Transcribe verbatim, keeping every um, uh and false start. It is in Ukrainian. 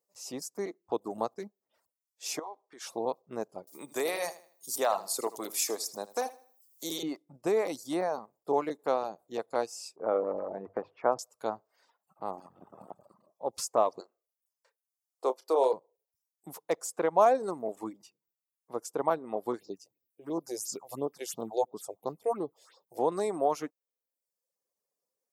сісти, подумати, що пішло не так. Де я зробив щось не те, і де є толіка якась, е, якась частка е, обставин. Тобто в екстремальному виді, в екстремальному вигляді люди з внутрішнім локусом контролю, вони можуть